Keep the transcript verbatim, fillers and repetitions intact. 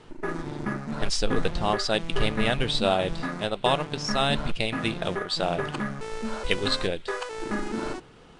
And so the top side became the underside, and the bottom side became the outer side. It was good.